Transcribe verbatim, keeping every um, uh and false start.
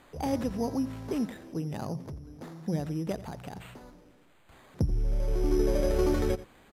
edge of what we think we know, wherever you get podcasts.